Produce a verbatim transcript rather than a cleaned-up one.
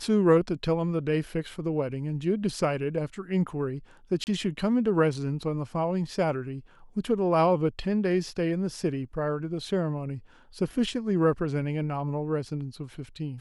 Sue wrote to tell him the day fixed for the wedding, and Jude decided, after inquiry, that she should come into residence on the following Saturday, which would allow of a ten days stay in the city prior to the ceremony, sufficiently representing a nominal residence of fifteen.